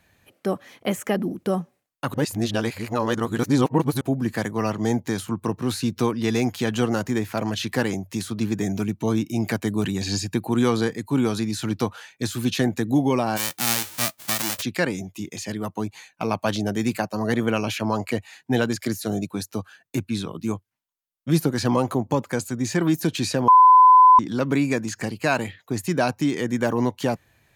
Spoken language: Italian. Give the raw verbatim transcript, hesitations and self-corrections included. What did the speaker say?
è scaduto. A questo pubblica regolarmente sul proprio sito gli elenchi aggiornati dei farmaci carenti, suddividendoli poi in categorie. Se siete curiose e curiosi, di solito è sufficiente googolare AIFA farmaci carenti e si arriva poi alla pagina dedicata, magari ve la lasciamo anche nella descrizione di questo episodio. Visto che siamo anche un podcast di servizio, ci siamo la briga di scaricare questi dati e di dare un'occhiata